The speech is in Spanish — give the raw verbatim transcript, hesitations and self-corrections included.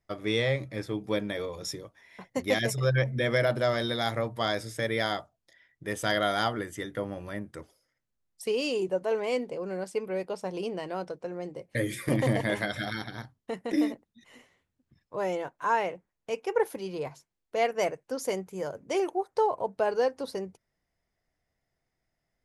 Bien, es un buen negocio. Ya eso de, de ver a través de la ropa, eso sería desagradable en cierto momento. Sí, totalmente. Uno no siempre ve cosas lindas, ¿no? Totalmente. Bueno, a ver, eh, ¿qué preferirías? ¿Perder tu sentido del gusto o perder tu sentido?